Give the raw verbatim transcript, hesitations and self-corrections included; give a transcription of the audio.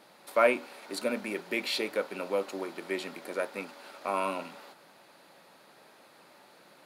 fight is going to be a big shakeup in the welterweight division, because I think um,